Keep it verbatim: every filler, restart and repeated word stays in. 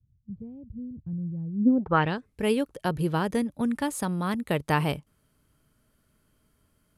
जय भीम अनुयायियों द्वारा प्रयुक्त अभिवादन उनका सम्मान करता है।